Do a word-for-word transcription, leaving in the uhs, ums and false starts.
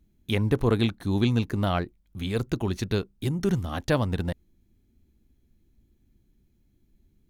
എന്റെ പുറകിൽ ക്യൂവിൽ നിൽക്കുന്ന ആൾ വിയർത്ത് കുളിച്ചിട്ട് എന്തൊരു നാറ്റാ വന്നിരുന്നെ.